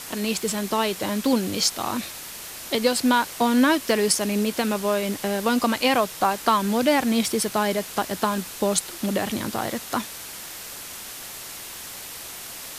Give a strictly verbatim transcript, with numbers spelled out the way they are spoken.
nistisen taiteen tunnistaa. Et jos mä oon näyttelyssä, niin miten mä voin, voinko mä erottaa, että tää on modernistista taidetta ja tää on postmodernia taidetta.